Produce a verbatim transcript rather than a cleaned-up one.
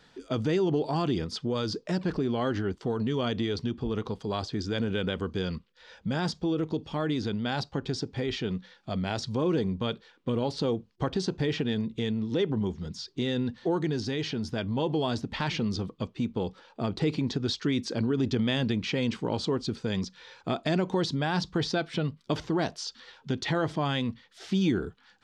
available audience was epically larger for new ideas, new political philosophies than it had ever been. Mass political parties and mass participation, uh, mass voting, but but also participation in, in labor movements, in organizations that mobilize the passions of, of people, uh, taking to the streets and really demanding change for all sorts of things. Uh, and of course, mass perception of threats, the terrifying fear